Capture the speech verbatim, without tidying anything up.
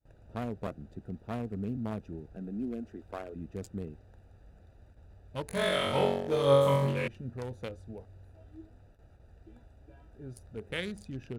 Compile button to compile the main module and the new entry file you just made. Okay, I hope the compilation process works. If that is the case, you should